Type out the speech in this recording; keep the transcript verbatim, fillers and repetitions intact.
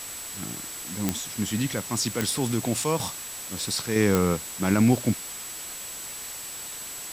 euh, ben on, je me suis dit que la principale source de confort, euh, ce serait euh, ben, l'amour qu'on